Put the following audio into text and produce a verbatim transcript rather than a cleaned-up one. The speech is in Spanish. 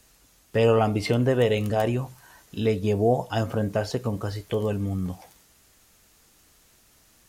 Pero la ambición de Berengario le llevó a enfrentarse con casi todo el mundo.